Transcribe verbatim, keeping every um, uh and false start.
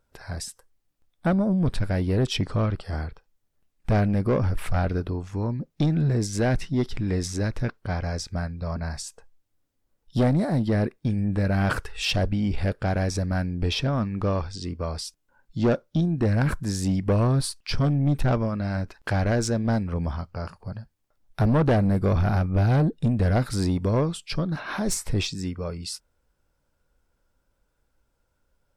هست. اما اون متغیر چی کار کرد؟ در نگاه فرد دوم این لذت یک لذت غرضمندانه است. یعنی اگر این درخت شبیه غرض من بشه آنگاه زیباست، یا این درخت زیباست چون میتواند غرض من رو محقق کنه. اما در نگاه اول این درخت زیباست چون هستش زیبایی است.